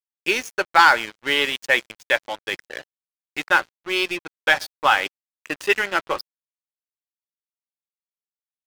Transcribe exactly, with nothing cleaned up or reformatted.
is the value really taking Stefon Diggs here? Is that really the best play, considering I've got